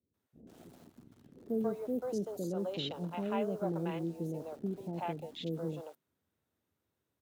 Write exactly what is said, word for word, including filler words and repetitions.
For your For your first first installation, installation, I I highly highly recommend recommend using a using a prepackaged prepackaged version version of